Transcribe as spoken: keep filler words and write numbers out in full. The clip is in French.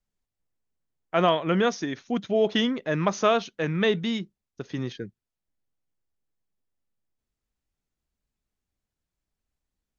Ah non, le mien c'est footwalking and massage and maybe the finishing.